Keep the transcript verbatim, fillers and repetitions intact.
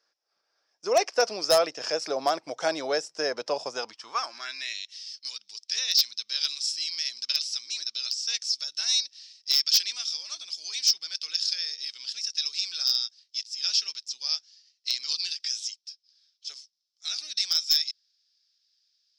זה אולי קצת מוזר להתייחס לאומן כמו קניה ווסט בתור חוזר בתשובה, אומן מאוד בוטה, שמדבר על נושאים, מדבר על סמים, מדבר על סקס, ועדיין בשנים האחרונות אנחנו רואים שהוא באמת הולך ומכניס את אלוהים ליצירה שלו בצורה מאוד מרכזית. עכשיו, אנחנו יודעים מה זה...